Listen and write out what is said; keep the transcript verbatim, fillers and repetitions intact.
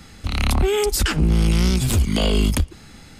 It's made.